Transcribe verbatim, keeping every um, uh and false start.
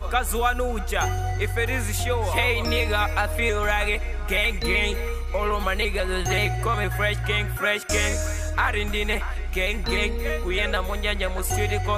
Kazuanuja, if it is a show. Hey nigga, I feel ragged. Gang gang. All of my niggas they coming fresh gang, fresh gang. I didn't gang gang. We end up on Yanya Musidi.